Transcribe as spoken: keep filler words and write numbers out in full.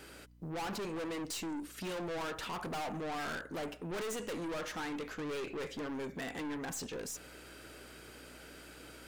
wanting women to feel more, talk about more? Like, what is it that you are trying to create with your movement and your messages?